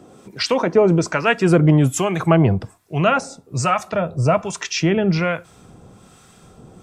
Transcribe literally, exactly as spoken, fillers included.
Что хотелось бы сказать из организационных моментов. У нас завтра запуск челленджа